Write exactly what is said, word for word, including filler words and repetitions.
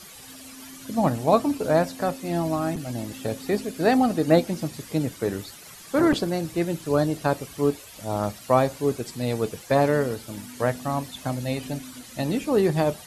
Good morning, welcome to Ask Coffee Online. My name is Chef Caesar. Today I'm going to be making some zucchini fritters. Fritter is a name given to any type of food, uh, fried food that's made with a batter or some breadcrumbs combination. And usually you have